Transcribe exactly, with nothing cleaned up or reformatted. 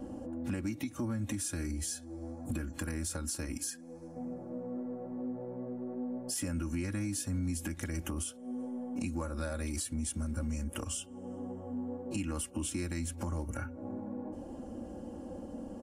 Levítico veintiséis, del tres al seis. Si anduviereis en mis decretos, y guardareis mis mandamientos, y los pusiereis por obra,